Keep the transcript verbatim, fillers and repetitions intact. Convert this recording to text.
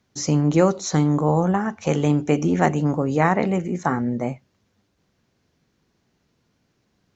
singhiozzo in gola che le impediva di ingoiare le vivande.